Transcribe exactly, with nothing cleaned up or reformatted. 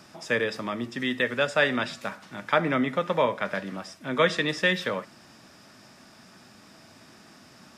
聖霊様導いてくださいました。神の御言葉を語ります。ご一緒に聖書を